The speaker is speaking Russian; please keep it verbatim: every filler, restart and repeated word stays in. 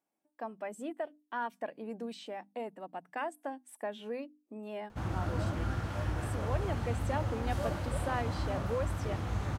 Композитор, автор и ведущая этого подкаста «Скажи не молчи». Сегодня в гостях у меня потрясающая гостья